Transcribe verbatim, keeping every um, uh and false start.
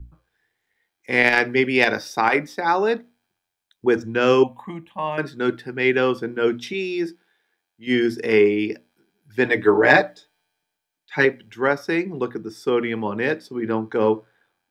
and maybe add a side salad with no croutons, no tomatoes, and no cheese. Use a vinaigrette type dressing. Look at the sodium on it so we don't go